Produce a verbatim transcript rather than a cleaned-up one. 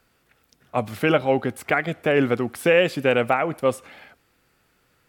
Aber vielleicht auch das Gegenteil, wenn du siehst in dieser Welt, was